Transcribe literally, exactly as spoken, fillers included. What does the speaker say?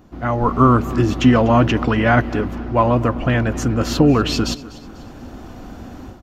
Our Earth is geologically active, while other planets in the solar system